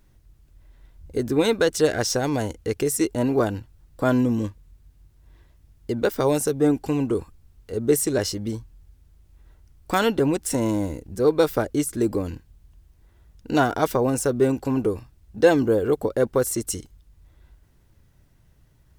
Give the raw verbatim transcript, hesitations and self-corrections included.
Edwin bɛkyerɛ ahyɛaman ɛkɛse N one kwan no mu. Ebɛfa wɔn nsa benkum do, ebesi Lahyebi. Kwan no da mu tee dze wobɛfa East Legon. Na afa wɔn nsa benkum do, dɛ mbrɛ rokɔ Airport City.